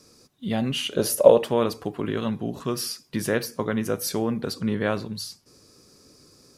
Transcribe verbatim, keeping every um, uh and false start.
Jansch ist Autor des populären Buches "Die Selbstorganisation des Universums".